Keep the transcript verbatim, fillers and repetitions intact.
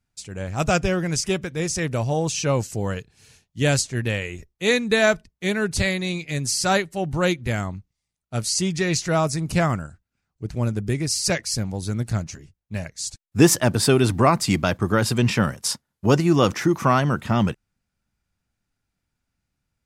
yesterday. I thought they were going to skip it. They saved a whole show for it yesterday. In-depth, entertaining, insightful breakdown of C J Stroud's encounter with one of the biggest sex symbols in the country. Next. This episode is brought to you by Progressive Insurance. Whether you love true crime or comedy.